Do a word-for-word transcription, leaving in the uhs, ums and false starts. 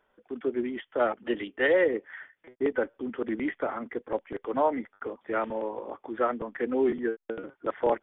dal punto di vista delle idee e dal punto di vista anche proprio economico. Stiamo accusando anche noi la forza